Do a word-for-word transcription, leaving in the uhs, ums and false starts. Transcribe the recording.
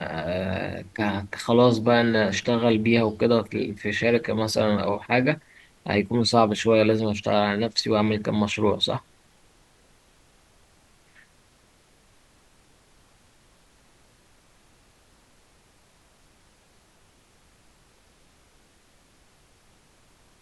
آه، ك- خلاص بقى ان اشتغل بيها وكده في في شركة مثلا او حاجة، هيكون صعب شوية. لازم اشتغل على نفسي واعمل كام مشروع، صح؟